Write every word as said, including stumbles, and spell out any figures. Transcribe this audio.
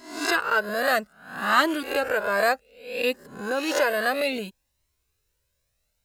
च्या आंदोलनात ह्या नृत्य प्रकाराक एक नवी चालना मेळ्ळी.